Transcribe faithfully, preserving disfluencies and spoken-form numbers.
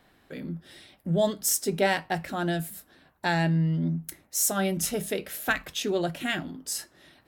room wants to get a kind of um, scientific, factual account